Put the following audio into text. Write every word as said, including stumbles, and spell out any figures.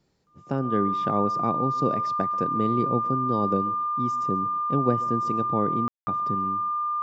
Thundery showers are also expected mainly over northern, eastern and western Singapore in the afternoon.